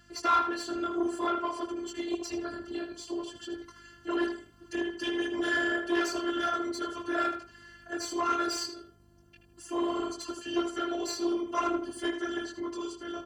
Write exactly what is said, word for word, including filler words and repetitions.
Vi starter med sådan at udfolde, hvorfor du måske ikke tænker, at det bliver en stor succes. Jo, det, det, min, det er så vil lære mig til at fortælle, at Suarez for tre fire fem år siden var en perfekt Atletico Madrid-spiller.